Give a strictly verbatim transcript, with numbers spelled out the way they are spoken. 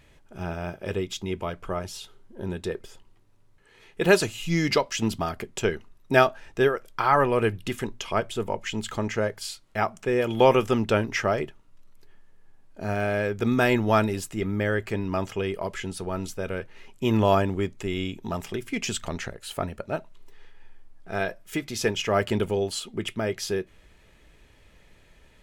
uh, at each nearby price in the depth. It has a huge options market too. Now, there are a lot of different types of options contracts out there. A lot of them don't trade. Uh, the main one is the American monthly options, the ones that are in line with the monthly futures contracts. Funny about that. Uh, fifty cent strike intervals, which makes it